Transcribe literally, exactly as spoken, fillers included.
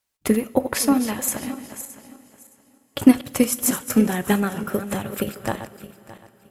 Du är också en läsare. Knäpptyst satt hon där bland alla kuddar och filtar.